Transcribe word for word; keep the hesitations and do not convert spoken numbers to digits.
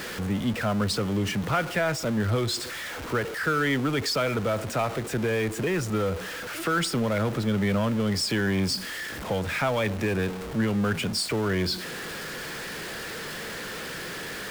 The E-Commerce Evolution Podcast. I'm your host, Brett Curry. Really excited about the topic today. Today is the first in what I hope is going to be an ongoing series called How I Did It, Real Merchant Stories.